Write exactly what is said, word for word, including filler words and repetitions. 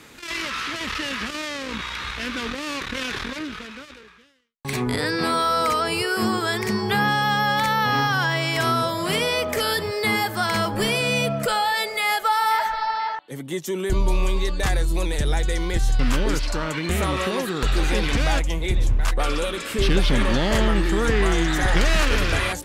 It swishes home, and the Wildcats lose another game. And oh, you and I, oh, we could never, we could never. If it gets you living, but when you die, that's when they like they miss you. Morris driving in the floater. Chisholm, long three, good.